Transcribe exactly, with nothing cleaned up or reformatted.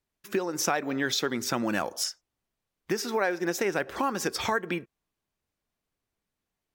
feel inside when you're serving someone else? This is what I was going to say is I promise it's hard to be